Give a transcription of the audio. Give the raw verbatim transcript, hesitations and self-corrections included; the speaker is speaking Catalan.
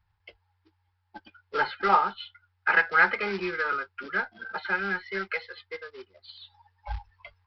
Les flors, arraconat aquell llibre de lectura, passaren a ser el que s'espera d'elles.